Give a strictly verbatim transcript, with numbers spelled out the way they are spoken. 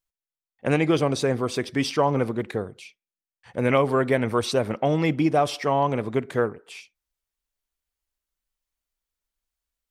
And then he goes on to say in verse six, be strong and of a good courage. And then over again in verse seven, only be thou strong and of a good courage.